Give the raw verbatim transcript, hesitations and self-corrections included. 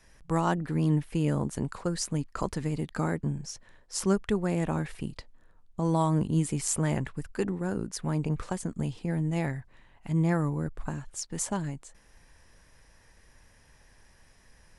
Broad green fields and closely cultivated gardens sloped away at our feet, a long, easy slant with good roads winding pleasantly here and there, and narrower paths besides.